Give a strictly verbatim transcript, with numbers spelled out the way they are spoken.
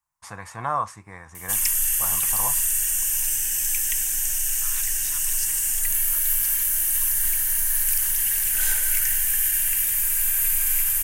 seleccionado, así que si querés puedes empezar vos.